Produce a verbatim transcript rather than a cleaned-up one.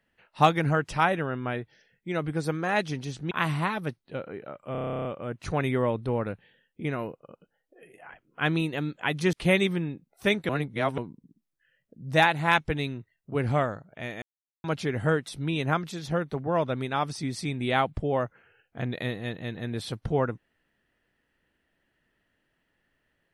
hugging her tighter in my, you know, because imagine just me. I have a a twenty-year-old daughter. You know, I mean, I just can't even think of that happening with her, and how much it hurts me, and how much it's hurt the world. I mean, obviously you've seen the outpour and and and, and the support of.